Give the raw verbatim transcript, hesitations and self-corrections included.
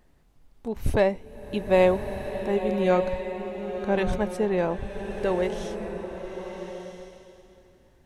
Bwffe, iddew, daufiniog, cofiwch naturiol, dywyll.